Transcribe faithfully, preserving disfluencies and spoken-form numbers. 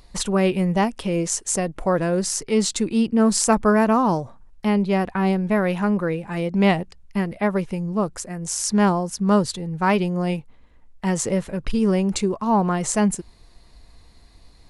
The best way in that case, said Porthos, is to eat no supper at all. And yet I am very hungry, I admit, and everything looks and smells most invitingly, as if appealing to all my senses.